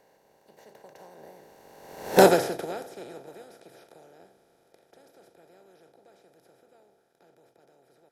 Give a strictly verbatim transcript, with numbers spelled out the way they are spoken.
i przytłoczony. Nowe sytuacje i obowiązki w szkole często sprawiały, że Kuba się wycofywał albo wpadał w złą.